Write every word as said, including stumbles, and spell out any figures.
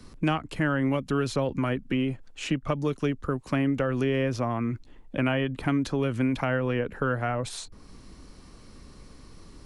Not caring what the result might be, she publicly proclaimed our liaison, and I had come to live entirely at her house.